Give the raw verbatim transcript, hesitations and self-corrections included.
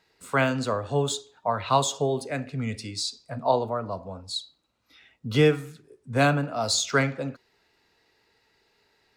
friends, our hosts, our households and communities, and all of our loved ones. Give them and us strength and